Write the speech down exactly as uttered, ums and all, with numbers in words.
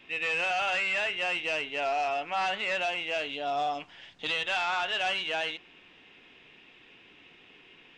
ya ya ya ya ma ya ya ya